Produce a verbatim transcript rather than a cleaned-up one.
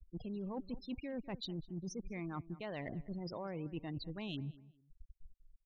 And can you hope to keep your affections from disappearing altogether if it has already begun to wane?